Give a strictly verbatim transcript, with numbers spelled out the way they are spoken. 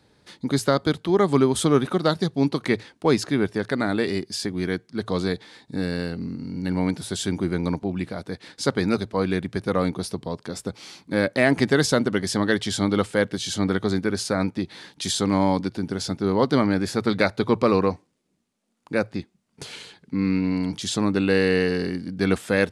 In questa apertura volevo solo ricordarti appunto che puoi iscriverti al canale e seguire le cose eh, nel momento stesso in cui vengono pubblicate, sapendo che poi le ripeterò in questo podcast. Eh, è anche interessante perché se magari ci sono delle offerte, ci sono delle cose interessanti, ci sono, ho detto interessante due volte, ma mi ha destato il gatto, è colpa loro. Gatti. Mm, ci sono delle, delle offerte